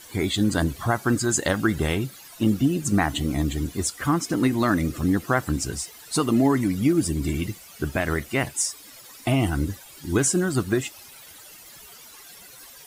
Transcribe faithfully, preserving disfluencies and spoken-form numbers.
notifications and preferences every day? Indeed's matching engine is constantly learning from your preferences, so the more you use Indeed, the better it gets. And listeners of this